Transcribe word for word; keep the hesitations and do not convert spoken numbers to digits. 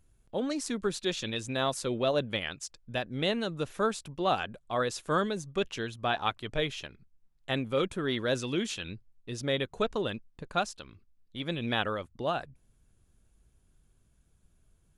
Only superstition is now so well advanced that men of the first blood are as firm as butchers by occupation, and votary resolution is made equivalent to custom, even in matter of blood.